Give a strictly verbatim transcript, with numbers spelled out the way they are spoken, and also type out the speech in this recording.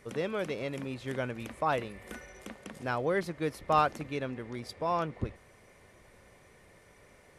So them are the enemies you're going to be fighting. Now, where's a good spot to get them to respawn quick?